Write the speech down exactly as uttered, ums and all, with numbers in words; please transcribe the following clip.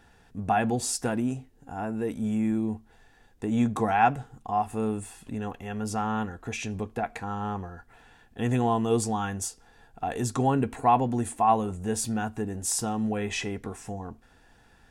Bible study uh, that you that you grab off of, you know, Amazon or Christian book dot com or anything along those lines uh, is going to probably follow this method in some way, shape, or form.